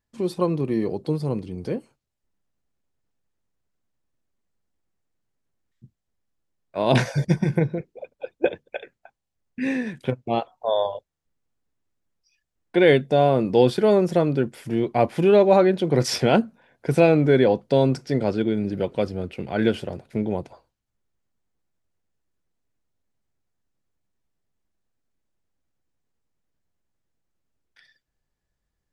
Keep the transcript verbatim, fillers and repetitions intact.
그 사람들이 어떤 사람들인데? 어, 그럼 나, 어, 그래, 일단 너 싫어하는 사람들 부류, 아, 부류라고 하긴 좀 그렇지만 그 사람들이 어떤 특징 가지고 있는지 몇 가지만 좀 알려주라. 나 궁금하다.